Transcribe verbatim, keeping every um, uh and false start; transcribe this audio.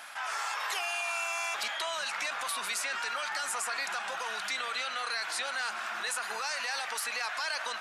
Y todo el tiempo suficiente, no alcanza a salir tampoco Agustín Orión, no reacciona en esa jugada y le da la posibilidad para